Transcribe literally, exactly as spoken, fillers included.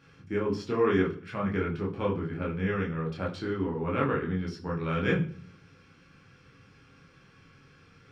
the old story of trying to get into a pub if you had an earring or a tattoo or whatever. I mean, you just weren't allowed in.